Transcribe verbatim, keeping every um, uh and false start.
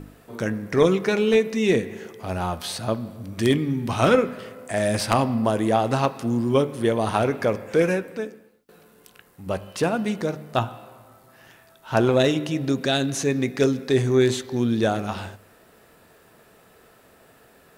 Control कर लेती है और आप सब दिन भर ऐसा मर्यादा पूर्वक व्यवहार करते रहते। बच्चा भी करता। हलवाई की दुकान से निकलते हुए स्कूल जा रहा है,